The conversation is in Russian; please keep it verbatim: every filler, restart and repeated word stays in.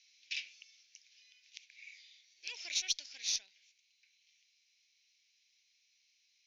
Ну, хорошо, что хорошо.